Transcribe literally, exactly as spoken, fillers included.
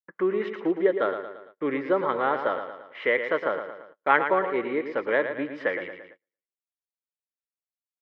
Tourist खूब येतात. Tourism हांगा आसा, शॅक्स आसात. काणकोण एरियेक सगळ्याक बीच सायडीक.